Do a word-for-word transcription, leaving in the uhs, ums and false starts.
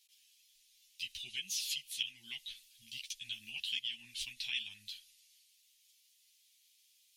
Die Provinz Phitsanulok liegt in der Nordregion von Thailand.